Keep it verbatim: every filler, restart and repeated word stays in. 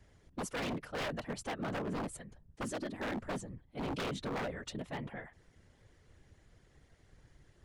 Miss Vrain declared that her stepmother was innocent, visited her in prison, and engaged a lawyer to defend her.